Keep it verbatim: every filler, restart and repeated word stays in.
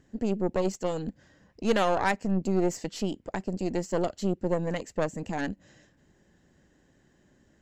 people based on, you know, I can do this for cheap. I can do this a lot cheaper than the next person can.